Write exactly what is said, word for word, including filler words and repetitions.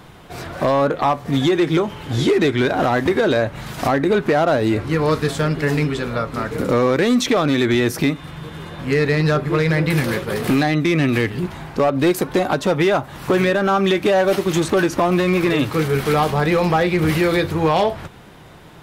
और आप ये देख लो, ये देख लो यार, आर्टिकल है, आर्टिकल प्यारा है ये ये बहुत इस टाइम ट्रेंडिंग भी चल रहा है अपना आर्टिकल। रेंज क्या होने वाली भैया इसकी? ये रेंज आपकी पड़ेगी नाइनटीन हंड्रेड का, नाइनटीन हंड्रेड की। तो आप देख सकते हैं। अच्छा भैया, कोई मेरा नाम लेके आएगा तो कुछ उसको डिस्काउंट देंगे कि नहीं? बिल्कुल बिल्कुल, आप हरी ओम भाई की वीडियो के थ्रू आओ,